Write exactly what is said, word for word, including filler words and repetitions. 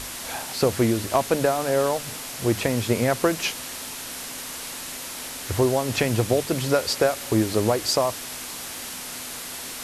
So if we use the up and down arrow, we change the amperage. If we want to change the voltage of that step, we use the right soft